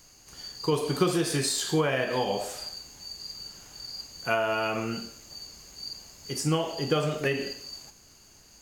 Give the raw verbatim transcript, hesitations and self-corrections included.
Of course, because this is squared off, um, it's not, it doesn't, they,